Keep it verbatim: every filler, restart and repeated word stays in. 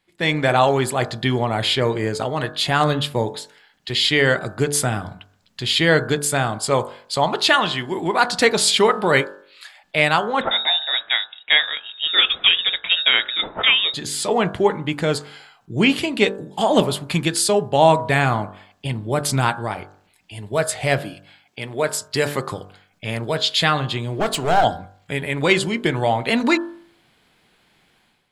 thing that I always like to do on our show is I want to challenge folks to share a good sound, to share a good sound. So, so I'm going to challenge you. We're, we're about to take a short break, and I want it's so important because we can get, all of us can get so bogged down in what's not right, in what's heavy, in what's difficult, and what's challenging, and what's wrong, in, in ways we've been wronged. And we